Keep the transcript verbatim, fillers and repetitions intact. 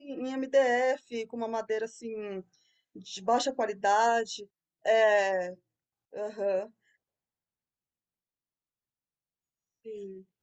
em em M D F, com uma madeira assim de baixa qualidade. É, aham, sim.